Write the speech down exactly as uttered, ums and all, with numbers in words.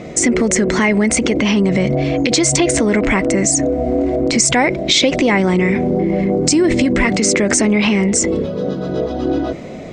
Simple to apply once you get the hang of it. It just takes a little practice. To start, shake the eyeliner. Do a few practice strokes on your hands.